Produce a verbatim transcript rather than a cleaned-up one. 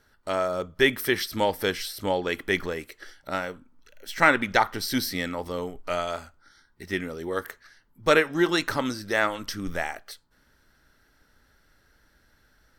uh, big fish, small fish, small lake, big lake. Uh, I was trying to be Doctor Seussian, although uh, it didn't really work. But it really comes down to that.